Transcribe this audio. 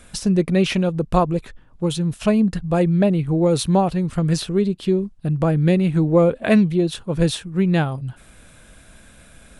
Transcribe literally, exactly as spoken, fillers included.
The indignation of the public was inflamed by many who were smarting from his ridicule and by many who were envious of his renown.